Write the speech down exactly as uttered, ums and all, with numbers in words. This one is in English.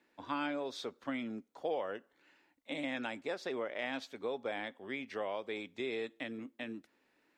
Ohio Supreme Court, and I guess they were asked to go back, redraw. They did, and and